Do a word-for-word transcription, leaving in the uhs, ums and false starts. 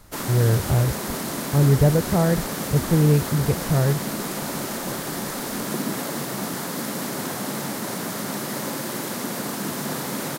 your uh, on your debit card. That's when you, you get charged.